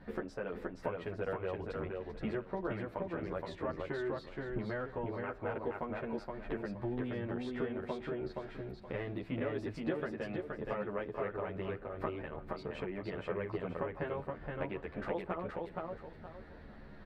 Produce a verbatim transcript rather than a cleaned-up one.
different set of functions that are available to me. These are programming functions like structures, numerical, mathematical functions, different Boolean or string functions. And if you notice, it's different than if I were to right click on the front panel. So I'll show you again. If I right click on the front panel, I get the controls palette.